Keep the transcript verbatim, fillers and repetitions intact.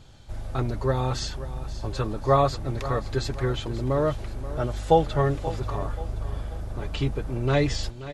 and the grass until the grass and the curve disappears from the mirror and a full turn of the car. Now keep it nice.